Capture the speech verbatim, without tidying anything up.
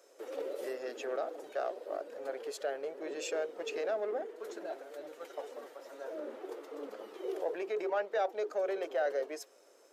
ये है जोड़ा, क्या बात है। नर की स्टैंडिंग पोजीशन कुछ कहना बोल में कुछ नहीं, पब्लिक की डिमांड पे आपने खौरे लेके आ गए बीस